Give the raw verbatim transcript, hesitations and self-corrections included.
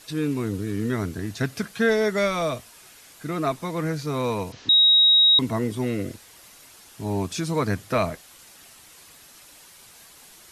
시민 모임도 유명한데 이 재특회가 그런 압박을 해서 방송 어, 취소가 됐다.